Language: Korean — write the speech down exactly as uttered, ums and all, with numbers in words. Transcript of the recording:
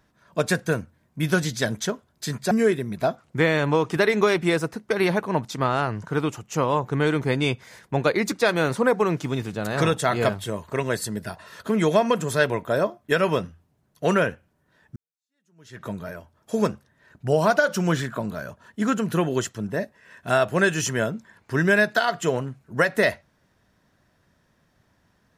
어쨌든 믿어지지 않죠? 진짜 금요일입니다. 네, 뭐 기다린 거에 비해서 특별히 할 건 없지만 그래도 좋죠. 금요일은 괜히 뭔가 일찍 자면 손해보는 기분이 들잖아요. 그렇죠. 아깝죠. 예. 그런 거 있습니다. 그럼 요거 한번 조사해 볼까요? 여러분, 오늘 몇 시에 주무실 건가요? 혹은 뭐 하다 주무실 건가요? 이거 좀 들어보고 싶은데 아, 보내주시면 불면에 딱 좋은 레떼